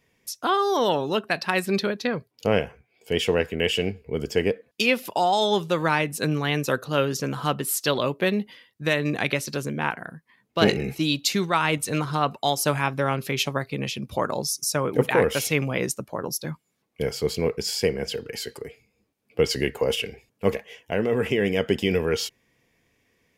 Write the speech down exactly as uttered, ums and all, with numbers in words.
Oh, look, that ties into it too. Oh, yeah. Facial recognition with a ticket. If all of the rides and lands are closed and the hub is still open, then I guess it doesn't matter. But mm-mm. the two rides in the hub also have their own facial recognition portals. So it would act the same way as the portals do. Yeah, so it's, no, it's the same answer, basically. But it's a good question. Okay. I remember hearing Epic Universe